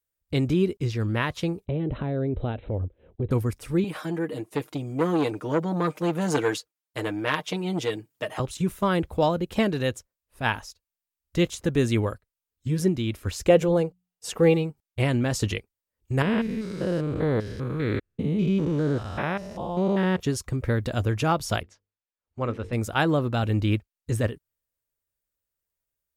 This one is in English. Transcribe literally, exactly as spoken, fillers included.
Indeed is your matching and hiring platform with over three hundred fifty million global monthly visitors and a matching engine that helps you find quality candidates fast. Ditch the busy work. Use Indeed for scheduling, screening, and messaging. Now, all matches compared to other job sites. One of the things I love about Indeed is that it